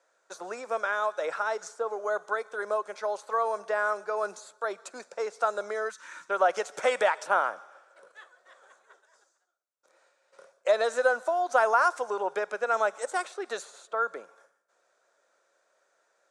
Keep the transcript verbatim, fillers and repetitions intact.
Just leave them out. They hide silverware, break the remote controls, throw them down, go and spray toothpaste on the mirrors. They're like, it's payback time. And as it unfolds, I laugh a little bit, but then I'm like, it's actually disturbing.